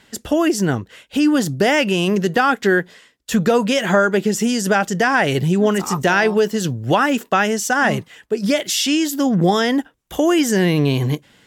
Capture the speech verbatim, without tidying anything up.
poison them. He was begging the doctor to go get her because he's about to die and he That's wanted awful. to die with his wife by his side. Mm. But yet she's the one poisoning him.